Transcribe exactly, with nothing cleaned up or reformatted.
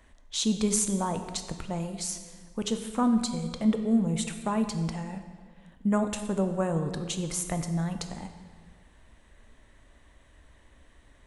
She disliked the place, which affronted and almost frightened her. Not for the world would she have spent a night there.